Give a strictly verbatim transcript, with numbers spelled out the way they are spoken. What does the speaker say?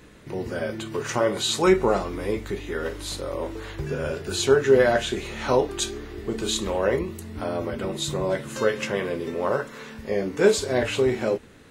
People that were trying to sleep around me could hear it, so the, the surgery actually helped with the snoring. Um, I don't snore like a freight train anymore, and this actually helped